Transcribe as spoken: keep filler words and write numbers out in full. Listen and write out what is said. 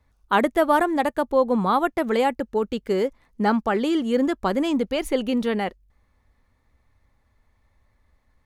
அடுத்த வாரம் நடக்கப் போகும் மாவட்ட விளையாட்டுப் போட்டிக்கு நம் பள்ளியில் இருந்து பதினைந்து பேர் செல்கின்றனர்.